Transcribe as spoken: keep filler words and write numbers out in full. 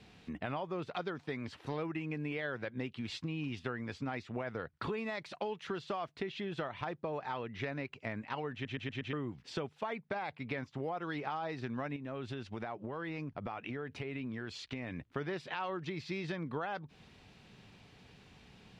and all those other things floating in the air that make you sneeze during this nice weather. Kleenex Ultra Soft Tissues are hypoallergenic and allergy-approved, so fight back against watery eyes and runny noses without worrying about irritating your skin. For this allergy season, grab